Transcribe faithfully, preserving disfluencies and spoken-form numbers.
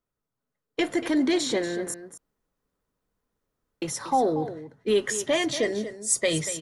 If the conditions space hold, the expansion space